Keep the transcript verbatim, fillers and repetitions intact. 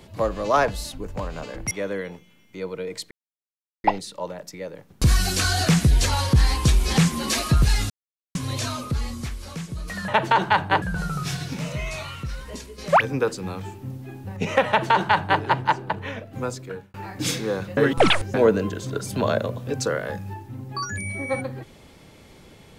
part of our lives with one another together and be able to experience all that together. I think that's enough. That's good. Yeah. More than just a smile. It's alright.